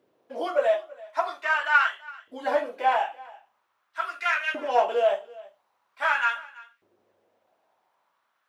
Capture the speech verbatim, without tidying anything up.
มึงพูดไปเลยถ้ามึงแก้ได้กูจะให้มึงแก้ถ้ามึงแก้ไม่ได้มึงออกไปเลยแค่นั้น